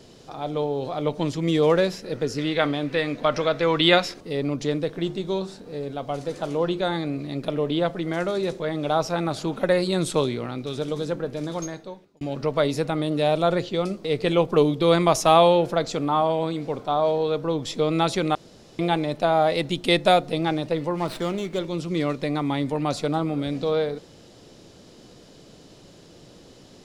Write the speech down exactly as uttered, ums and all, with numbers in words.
A los, a los consumidores, específicamente en cuatro categorías: eh, nutrientes críticos, eh, la parte calórica en, en calorías primero y después en grasas, en azúcares y en sodio, ¿verdad? Entonces lo que se pretende con esto, como otros países también ya de la región, es que los productos envasados, fraccionados, importados de producción nacional tengan esta etiqueta, tengan esta información y que el consumidor tenga más información al momento de